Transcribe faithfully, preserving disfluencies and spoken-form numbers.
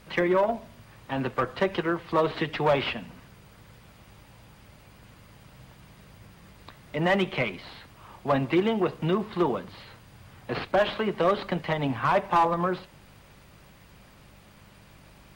material and the particular flow situation. In any case, when dealing with new fluids, especially those containing high polymers